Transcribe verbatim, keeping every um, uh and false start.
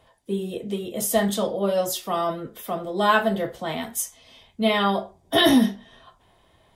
the, the essential oils from, from the lavender plants. Now,